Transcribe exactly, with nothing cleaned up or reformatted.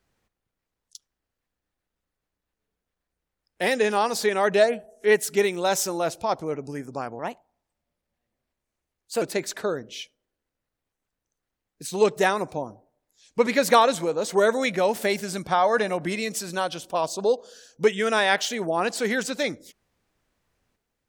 And in honestly, in our day, it's getting less and less popular to believe the Bible, right? So it takes courage. It's looked down upon. But because God is with us, wherever we go, faith is empowered and obedience is not just possible, but you and I actually want it. So here's the thing.